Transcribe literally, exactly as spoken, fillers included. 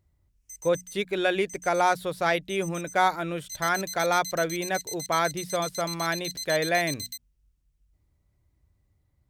कोच्चिक ललित कला सोसायटी हुनका अनुष्ठान कला प्रवीणक उपाधिसँ सम्मानित कयलनि।